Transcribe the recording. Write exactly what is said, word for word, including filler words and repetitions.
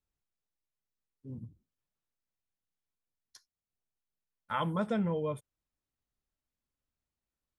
مم. عامة هو